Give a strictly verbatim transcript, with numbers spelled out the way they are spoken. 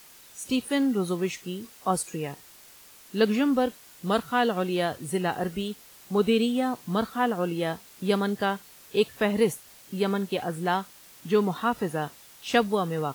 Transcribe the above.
Stephen रोज़ोविश्की Austria, Luxembourg मरखाल उलिया ज़िला अरबी मुदीरिया मरखाल उलिया Yemen का एक फहरिस्त यमन के अज़ला जो मुहाफ़िज़ा शब्वा में वाक़